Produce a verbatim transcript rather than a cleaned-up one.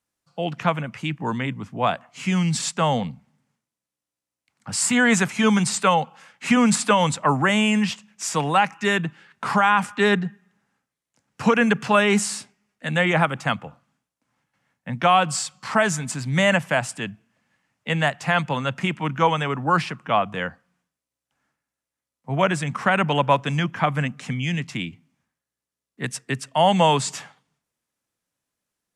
Old covenant people were made with what? Hewn stone. A series of human stone, hewn stones arranged, selected, crafted, put into place, and there you have a temple. And God's presence is manifested in that temple, and the people would go and they would worship God there. Well, what is incredible about the new covenant community, it's, it's almost